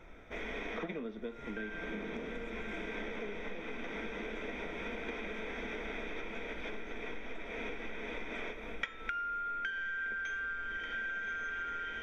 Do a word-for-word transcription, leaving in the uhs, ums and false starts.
Queen Elizabeth from eight.